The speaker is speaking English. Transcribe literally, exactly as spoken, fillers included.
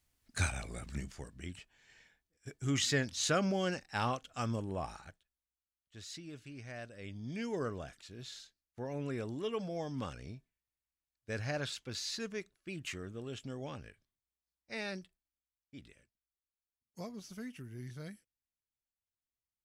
God, I love Newport Beach, who sent someone out on the lot to see if he had a newer Lexus for only a little more money that had a specific feature the listener wanted. And he did. What was the feature, did he say?